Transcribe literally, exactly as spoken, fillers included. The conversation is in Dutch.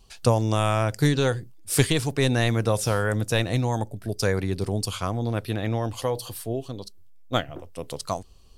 dan uh, kun je er vergif op innemen dat er meteen enorme complottheorieën er rond te gaan. Want dan heb je een enorm groot gevolg en dat, nou ja, dat, dat, dat kan.